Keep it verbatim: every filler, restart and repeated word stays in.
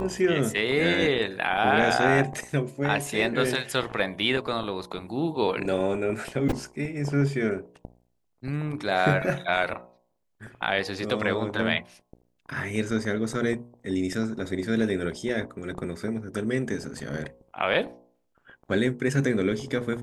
socio. Ya, Es él. pura Ah, suerte, no puede ser. haciéndose el sorprendido cuando lo busco en Google. No, no, no lo busqué, socio. Mm, claro, claro. A ver, Sosito, No, no. pregúntame. A ver, socio, algo sobre el inicio, los inicios de la tecnología, como la conocemos actualmente, socio. A ver, A ver. ¿cuál empresa tecnológica fue